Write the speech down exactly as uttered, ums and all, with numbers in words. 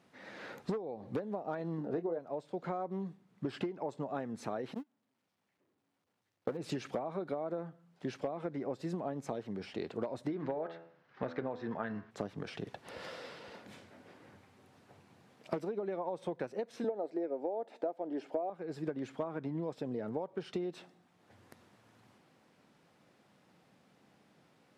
So, wenn wir einen regulären Ausdruck haben, bestehend aus nur einem Zeichen, dann ist die Sprache gerade die Sprache, die aus diesem einen Zeichen besteht. Oder aus dem Wort, was genau aus diesem einen Zeichen besteht. Als regulärer Ausdruck das Epsilon, das leere Wort. Davon die Sprache ist wieder die Sprache, die nur aus dem leeren Wort besteht.